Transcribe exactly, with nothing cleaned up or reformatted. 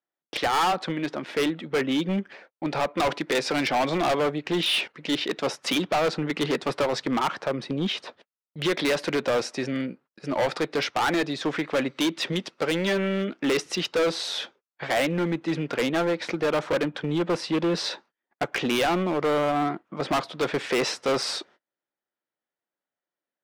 klar, zumindest am Feld, überlegen und hatten auch die besseren Chancen, aber wirklich, wirklich etwas Zählbares und wirklich etwas daraus gemacht haben sie nicht. Wie erklärst du dir das, diesen, diesen Auftritt der Spanier, die so viel Qualität mitbringen? Lässt sich das rein nur mit diesem Trainerwechsel, der da vor dem Turnier passiert ist, erklären, oder was machst du dafür fest, dass